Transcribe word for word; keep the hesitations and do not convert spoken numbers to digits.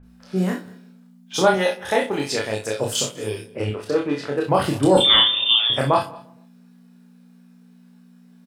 Ja. Zolang je geen politieagent of zo, uh, één of twee politieagenten hebt, mag je door. En mag